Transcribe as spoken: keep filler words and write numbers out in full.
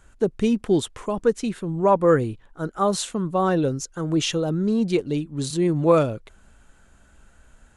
the people's property from robbery and us from violence, and we shall immediately resume work.